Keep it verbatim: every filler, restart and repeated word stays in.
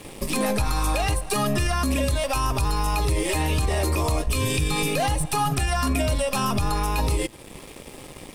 Estudia que le va a valer de codi. Estudia que le va a valer.